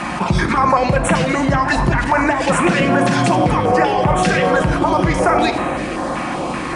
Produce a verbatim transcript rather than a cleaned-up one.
My mama told me I was back when I was nameless. So fuck y'all, I'm shameless. I'ma be something.